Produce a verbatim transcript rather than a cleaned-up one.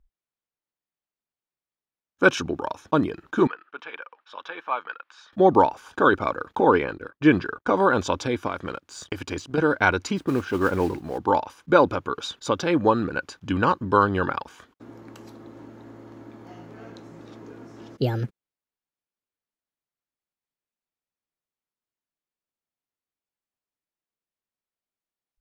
Vegetable broth, onion, cumin, potato. Sauté five minutes. More broth, curry powder, coriander, ginger. Cover and sauté five minutes. If it tastes bitter, add a teaspoon of sugar and a little more broth. Bell peppers. Sauté one minute. Do not burn your mouth. Yum.